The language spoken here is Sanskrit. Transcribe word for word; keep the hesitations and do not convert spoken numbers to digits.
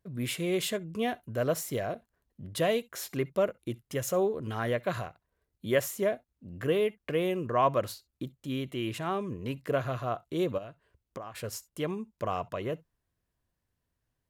विशेषज्ञदलस्य जैक् स्लिपर् इत्यसौ नायकः, यस्य ग्रेट् ट्रेन् राबर्स् इत्येतेषां निग्रहः एव प्राशस्त्यं प्रापयत्।